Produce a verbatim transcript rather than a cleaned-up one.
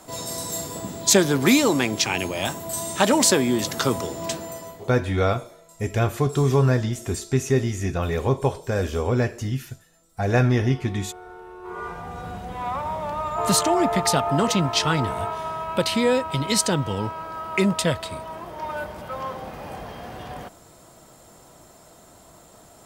So the real Meng Chinaware had also used cobalt. Padua est un photojournaliste spécialisé dans les reportages relatifs à l'Amérique du Sud. The story picks up not in China, but here in Istanbul, in Turkey.